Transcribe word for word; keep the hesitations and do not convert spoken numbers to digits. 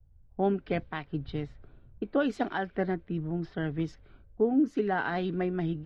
home care packages. Ito ay isang alternatibong service kung sila ay may mahigit